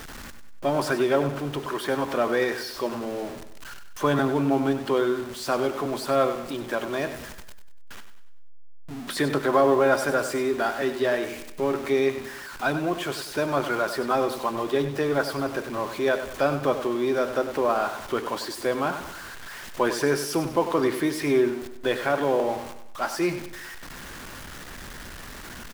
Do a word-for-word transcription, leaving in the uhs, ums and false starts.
vamos a llegar a un punto crucial otra vez, como fue en algún momento el saber cómo usar internet. Siento que va a volver a ser así la A I, porque hay muchos temas relacionados. Cuando ya integras una tecnología tanto a tu vida, tanto a tu ecosistema, pues es un poco difícil dejarlo así.